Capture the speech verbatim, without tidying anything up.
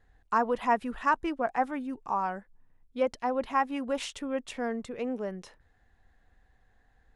I would have you happy wherever you are, yet I would have you wish to return to England.